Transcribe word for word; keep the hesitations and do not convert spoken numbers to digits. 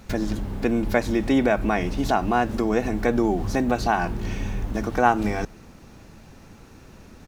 เป็น facility แบบใหม่ที่สามารถดูได้ทั้งกระดูกเส้นประสาทและก็กล้ามเนื้อ